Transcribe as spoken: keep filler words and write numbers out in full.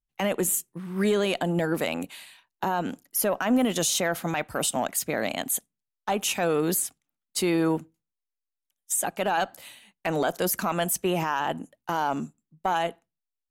And it was really unnerving. Um, so I'm going to just share from my personal experience. I chose to suck it up and let those comments be had. Um, but